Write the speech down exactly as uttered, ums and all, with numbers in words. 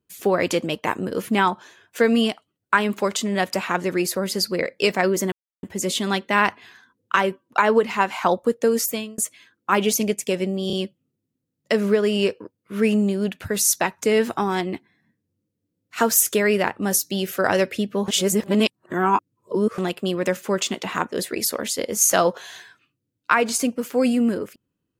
before I did make that move. Now, for me, I am fortunate enough to have the resources where if I was in a position like that, I I would have help with those things. I just think it's given me a really renewed perspective on how scary that must be for other people like me, where they're fortunate to have those resources. So I just think before you move,